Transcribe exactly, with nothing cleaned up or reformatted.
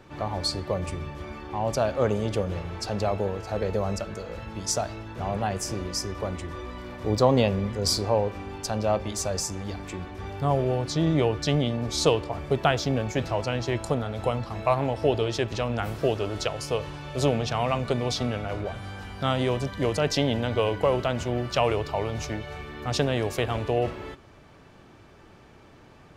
刚好是冠军。然后在二零一九年参加过台北电玩展的比赛，然后那一次也是冠军。五周年的时候参加比赛是亚军。那我其实有经营社团，会带新人去挑战一些困难的关卡，帮他们获得一些比较难获得的角色，就是我们想要让更多新人来玩。那也有有在经营那个怪物弹珠交流讨论区，那现在有非常多